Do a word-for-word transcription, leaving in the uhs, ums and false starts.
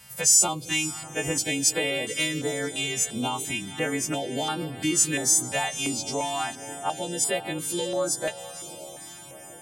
for something that has been spared, and there is nothing. There is not one business that is dry. Up on the second floors, but